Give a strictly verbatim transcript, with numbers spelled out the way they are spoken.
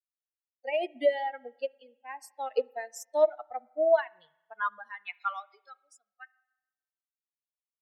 trader, mungkin investor, investor perempuan nih penambahannya. Kalau waktu itu aku sempat